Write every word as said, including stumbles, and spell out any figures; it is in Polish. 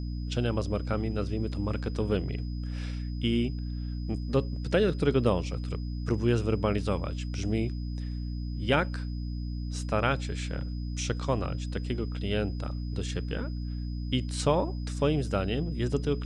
ma z markami, nazwijmy to marketowymi. I do, pytanie, do którego dążę, które próbuję zwerbalizować, brzmi: jak staracie się przekonać takiego klienta do siebie i co twoim zdaniem jest do tego